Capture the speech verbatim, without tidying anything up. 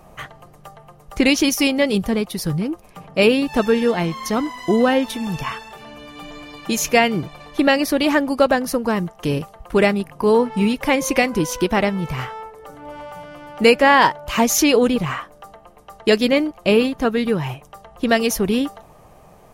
들으실 수 있는 인터넷 주소는 에이 더블유 알 점 오알지입니다. 이 시간 희망의 소리 한국어 방송과 함께 보람있고 유익한 시간 되시기 바랍니다. 내가 다시 오리라. 여기는 에이 더블유 알 희망의 소리